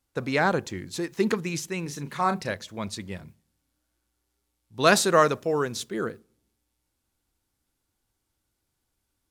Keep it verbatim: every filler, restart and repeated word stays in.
the Beatitudes. Think of these things in context once again. Blessed are the poor in spirit.